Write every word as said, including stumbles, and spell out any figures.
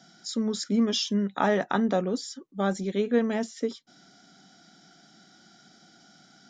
Zum muslimischen Al-Andalus war sie regelmäßig